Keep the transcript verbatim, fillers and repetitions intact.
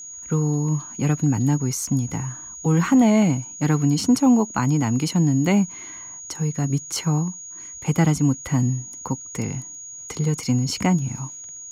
여러분 만나고 있습니다. 올 한 해 여러분이 신청곡 많이 남기셨는데 저희가 미처 배달하지 못한 곡들 들려드리는 시간이에요.